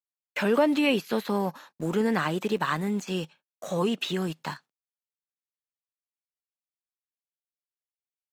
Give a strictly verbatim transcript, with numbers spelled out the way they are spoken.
별관 뒤에 있어서 모르는 아이들이 많은지 거의 비어 있다.